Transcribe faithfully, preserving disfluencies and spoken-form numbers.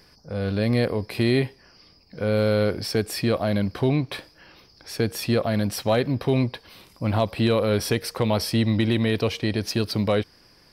Äh, Länge, okay. Äh, setze hier einen Punkt, setze hier einen zweiten Punkt und habe hier äh, sechs Komma sieben Millimeter, steht jetzt hier zum Beispiel.